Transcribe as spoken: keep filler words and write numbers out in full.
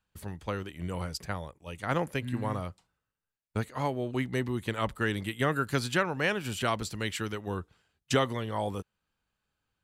from a player that you know has talent. Like, I don't think mm-hmm. you want to, like, oh, well, we maybe we can upgrade and get younger, because the general manager's job is to make sure that we're juggling all the